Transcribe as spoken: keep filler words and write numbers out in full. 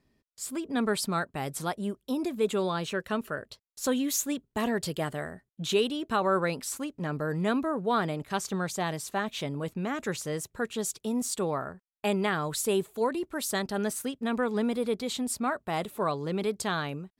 Sleep Number smart beds let you individualize your comfort, so you sleep better together. J D Power ranks Sleep Number number one in customer satisfaction with mattresses purchased in-store. And now save forty percent on the Sleep Number limited edition smart bed for a limited time.